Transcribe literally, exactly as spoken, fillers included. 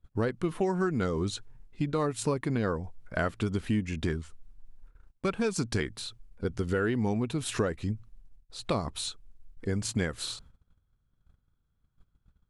Right before her nose, he darts like an arrow after the fugitive, but hesitates at the very moment of striking, stops, and sniffs.